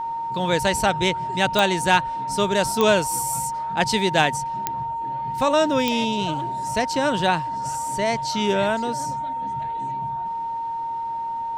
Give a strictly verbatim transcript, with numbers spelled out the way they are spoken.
conversar e saber me atualizar sobre as suas atividades. Falando em sete anos já, sete anos...